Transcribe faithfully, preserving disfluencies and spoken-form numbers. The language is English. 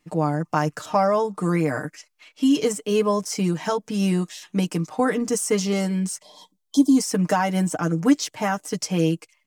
Jaguar by Carl Greer. He is able to help you make important decisions, give you some guidance on which path to take,